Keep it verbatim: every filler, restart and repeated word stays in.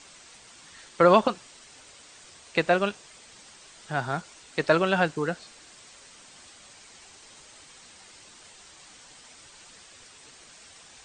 Pero vos, con- ¿qué tal con, ajá, qué tal con las alturas?